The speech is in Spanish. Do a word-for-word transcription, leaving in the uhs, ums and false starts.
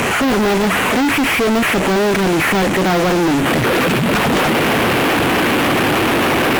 forma, las transiciones se pueden realizar gradualmente.